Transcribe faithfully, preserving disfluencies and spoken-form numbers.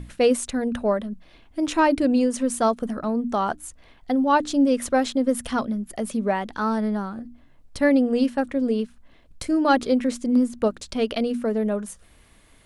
face turned toward him, and tried to amuse herself with her own thoughts, and watching the expression of his countenance as he read on and on, turning leaf after leaf, too much interested in his book to take any further notice.